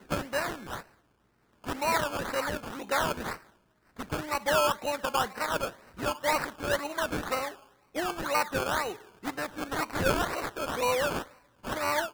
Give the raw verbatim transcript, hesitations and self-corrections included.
também, que mora em excelentes lugares, que tem uma boa conta bancária, e eu posso ter uma visão unilateral e definir que essas pessoas não